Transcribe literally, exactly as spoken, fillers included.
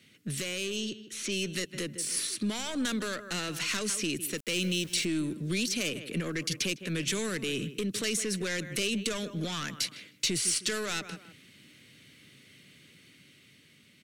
they see that the small number of House seats that they need to retake in order to take the majority in places where they don't want to stir up